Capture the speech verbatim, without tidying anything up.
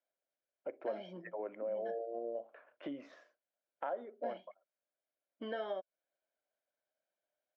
actualmente Ay, o el no, nuevo Kiss. ¿Hay o no? ay, no,